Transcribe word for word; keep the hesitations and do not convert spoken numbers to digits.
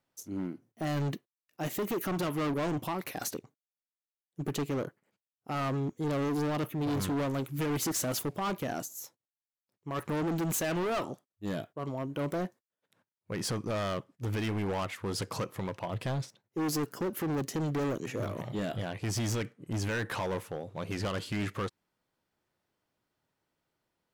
Mm-hmm. And I think it comes out very well in podcasting, in particular. Um, you know, there's a lot of comedians mm-hmm. who run, like, very successful podcasts. Mark Normand and Sam Morril. Yeah. Run one, don't they? Wait, so the the video we watched was a clip from a podcast? It was a clip from the Tim Dillon show. Oh, yeah. Yeah, because he's, like, he's very colorful. Like, he's got a huge person.